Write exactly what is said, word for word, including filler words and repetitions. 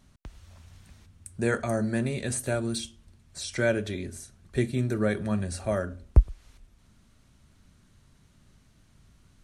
There are many established strategies; picking the right one is hard.